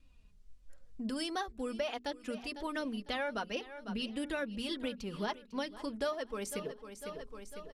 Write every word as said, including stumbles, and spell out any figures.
দুই মাহ পূৰ্বে এটা ত্ৰুটিপূৰ্ণ মিটাৰৰ বাবে বিদ্যুৎৰ বিল বৃদ্ধি হোৱাত মই ক্ষুব্ধ হৈ পৰিছিলোঁ।